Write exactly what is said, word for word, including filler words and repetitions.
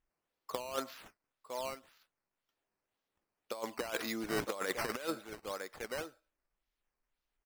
conf conf tomcat users.xml